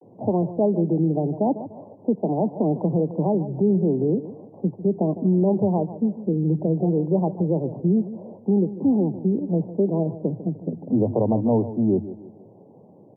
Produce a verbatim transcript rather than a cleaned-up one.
provinciales de deux mille vingt-quatre se tiendra sur un corps électoral dégelé, ce qui est un impératif, j'ai eu l'occasion de le dire à plusieurs reprises. Nous ne pouvons plus rester dans la situation actuelle. Il va falloir maintenant aussi